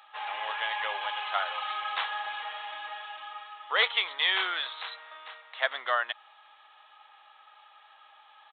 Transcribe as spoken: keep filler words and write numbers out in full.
and we're going to go win the title. Breaking news, Kevin Garnett.